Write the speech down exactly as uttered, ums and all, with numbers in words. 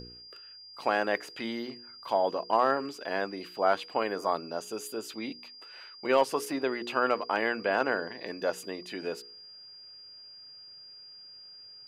Clan X P, Call to Arms, and the Flashpoint is on Nessus this week. We also see the return of Iron Banner in Destiny two this week.